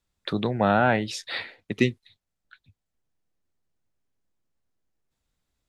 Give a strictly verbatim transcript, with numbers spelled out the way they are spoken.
tudo mais. E tem